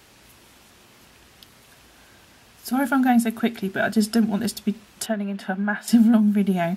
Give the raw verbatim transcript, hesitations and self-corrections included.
Sorry if I'm going so quickly, but I just don't want this to be turning into a massive long video.